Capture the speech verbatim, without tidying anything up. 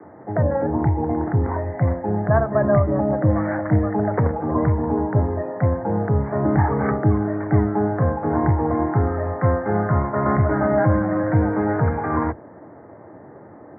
Larbalaw yan sa mga